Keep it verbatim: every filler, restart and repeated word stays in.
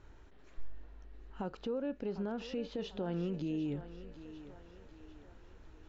актеры признавшиеся что они геи